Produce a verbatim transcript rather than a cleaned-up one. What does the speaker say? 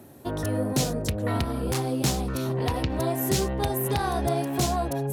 Make you want to cry, like my superstar, they fall.